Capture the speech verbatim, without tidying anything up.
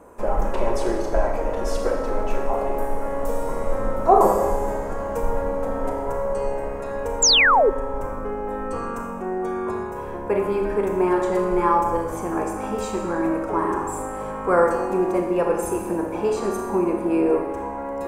Found the cancer is back and it has spread throughout your body. Oh! But if you could imagine now the Sunrise patient wearing the glass, where you would then be able to see from the patient's point of view